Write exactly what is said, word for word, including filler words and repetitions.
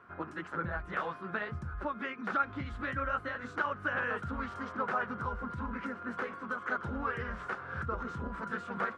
Und nix bemerkt die Außenwelt. Von wegen Junkie, ich will nur, dass er die Schnauze hält. Das tu ich nicht nur, weil du drauf und zugekifft bist, denkst du, dass grad Ruhe ist. Doch ich rufe dich und weiß